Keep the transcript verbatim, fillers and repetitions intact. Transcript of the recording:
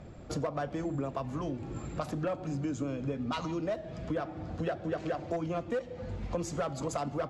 Si vous avez pays ou blanc pas vouloir parce que blanc plus besoin des marionnettes pour y pour y pour y pour orienter comme si vous avez dit comme ça pour